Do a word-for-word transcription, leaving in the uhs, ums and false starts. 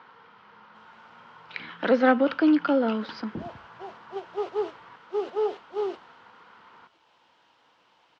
Разработка Николауса.